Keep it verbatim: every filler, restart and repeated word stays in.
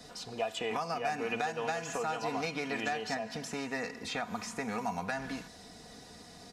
Gerçi valla ben ben ben sadece ne gelir derken kimseyi de şey yapmak istemiyorum ama ben bir